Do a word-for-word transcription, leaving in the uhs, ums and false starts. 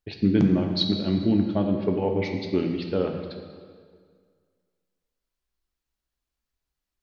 echten Binnenmarkts mit einem hohen Grad an Verbraucherschutz wohl nicht erreicht.